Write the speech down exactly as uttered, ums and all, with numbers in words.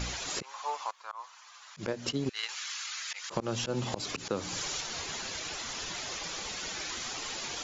Sing-Ho Hotel, Beatty Lane, and Connexion Hospital.